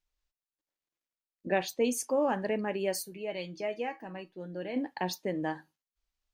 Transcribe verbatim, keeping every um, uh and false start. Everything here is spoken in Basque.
Gasteizko Andre Maria Zuriaren jaiak amaitu ondoren hasten da.